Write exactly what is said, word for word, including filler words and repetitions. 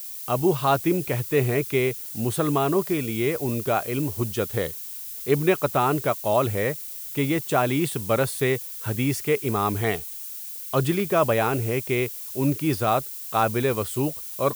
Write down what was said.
अबू हातिम कहते हैं कि मुसलमानों के लिए उनका इल्म हुज्जत है। इब्न क़तान का क़ौल है कि ये चालीस बरस से हदीस के इमाम हैं। अजली का बयान है कि उनकी ज़ात क़ाबिल वसूक़ और